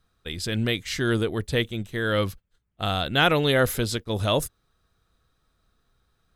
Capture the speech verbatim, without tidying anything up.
and make sure that we're taking care of uh, not only our physical health,